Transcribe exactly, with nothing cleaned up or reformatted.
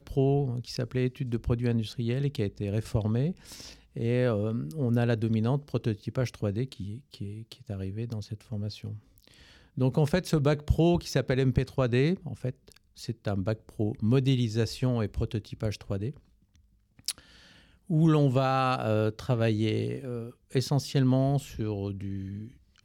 pro qui s'appelait études de produits industriels et qui a été réformée. Et euh, on a la dominante prototypage trois D qui, qui, est, qui est arrivée dans cette formation. Donc en fait, ce bac pro qui s'appelle M P trois D, en fait, c'est un bac pro modélisation et prototypage trois D, où l'on va euh, travailler euh, essentiellement sur du